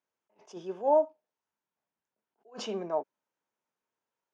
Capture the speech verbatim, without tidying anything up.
Его очень много.